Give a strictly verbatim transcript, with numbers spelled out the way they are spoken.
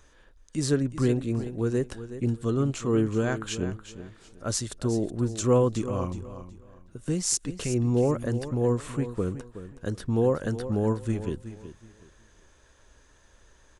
easily bringing with it involuntary reaction, as if to withdraw the arm. This became more and more frequent and more and more vivid.